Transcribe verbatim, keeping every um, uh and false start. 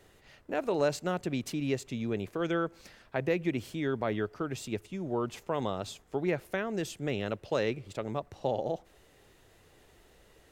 Nevertheless, not to be tedious to you any further, I beg you to hear by your courtesy a few words from us, for we have found this man a plague, he's talking about Paul,